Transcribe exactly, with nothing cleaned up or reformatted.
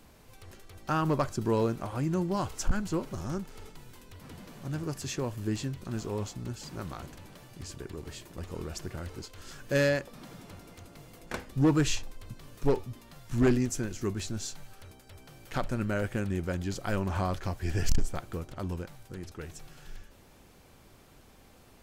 And we're back to brawling. Oh, you know what? Time's up, man. I never got to show off Vision and his awesomeness. Never mind. He's a bit rubbish, like all the rest of the characters. Uh, rubbish, but brilliant in its rubbishness. Captain America and the Avengers. I own a hard copy of this. It's that good. I love it. I think it's great.